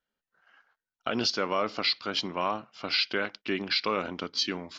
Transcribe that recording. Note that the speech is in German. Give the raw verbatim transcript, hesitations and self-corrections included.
Eines der Wahlversprechen war, verstärkt gegen Steuerhinterziehung